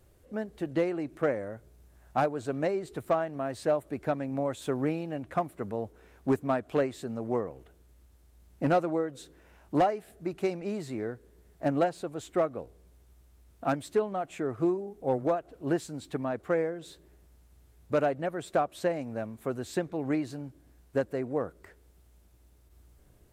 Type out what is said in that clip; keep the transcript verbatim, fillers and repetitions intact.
To daily prayer, I was amazed to find myself becoming more serene and comfortable with my place in the world. In other words, life became easier and less of a struggle. I'm still not sure who or what listens to my prayers, but I'd never stop saying them for the simple reason that they work.